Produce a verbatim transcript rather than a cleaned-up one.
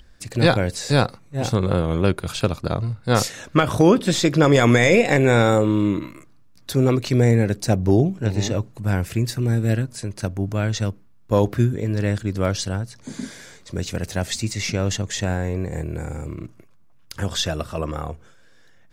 Die knappert. Ja, ja. ja. dat is een, een leuke, gezellige dame. Ja. Maar goed, dus ik nam jou mee en um, toen nam ik je mee naar de Taboe. Dat mm-hmm. is ook waar een vriend van mij werkt. Een Taboe-bar is heel popu in de Regulier Dwarsstraat. Het is een beetje waar de travestietenshows ook zijn en um, heel gezellig allemaal.